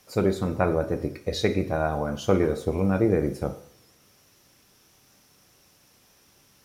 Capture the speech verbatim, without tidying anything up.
Hatz horizontal batetik esekita dagoen solido zurrunari deritzo.